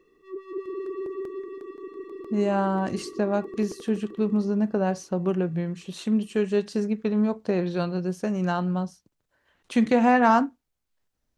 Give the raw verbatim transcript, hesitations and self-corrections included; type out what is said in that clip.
Ya işte bak biz çocukluğumuzda ne kadar sabırla büyümüşüz. Şimdi çocuğa çizgi film yok televizyonda desen inanmaz. Çünkü her an